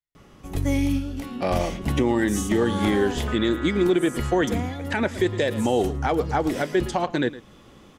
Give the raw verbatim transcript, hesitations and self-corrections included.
Uh, during your years and even a little bit before you, kind of fit that mold. I, w- I w- I've been talking to